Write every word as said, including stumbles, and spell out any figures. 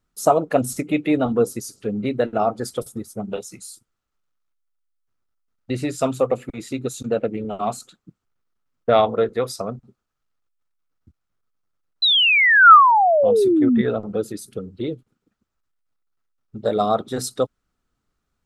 seven consecutive numbers is twenty. The largest of these numbers is. This is some sort of easy question that are being asked. The average of seven consecutive numbers is twenty. The largest of